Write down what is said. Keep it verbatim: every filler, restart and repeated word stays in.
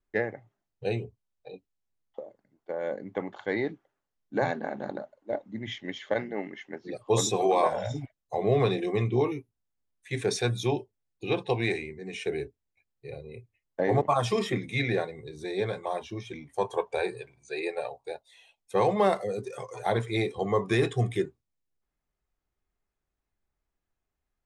شارع. ايوه ايوه. انت انت متخيل؟ لا لا لا لا لا، دي مش مش فن ومش لا مزيكا بص، خالص هو ولا. عموما عموما اليومين دول في فساد ذوق غير طبيعي من الشباب يعني. هم ما ايوه. عاشوش الجيل يعني زينا، ما عاشوش الفتره بتاع زينا او بتاع. فهم عارف ايه، هم بدايتهم كده.